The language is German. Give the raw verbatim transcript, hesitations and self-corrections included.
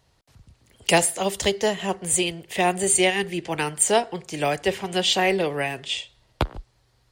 Gastauftritte hatten sie in Fernsehserien wie "Bonanza" und "Die Leute von der Shiloh Ranch".